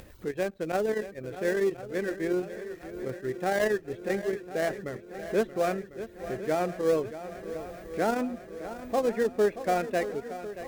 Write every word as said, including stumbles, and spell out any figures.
presents another in a series of interviews with retired distinguished staff members. This one is John Perosi. John, what was your first contact with